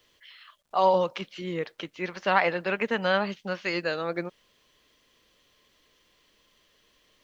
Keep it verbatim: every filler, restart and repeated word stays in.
اه كتير كتير بصراحة، الى درجة ان انا بحس نفسي ايه ده، انا مجنون.